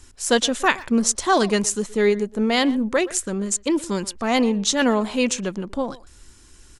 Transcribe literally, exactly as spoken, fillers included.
Such a fact must tell against the theory that the man who breaks them is influenced by any general hatred of Napoleon.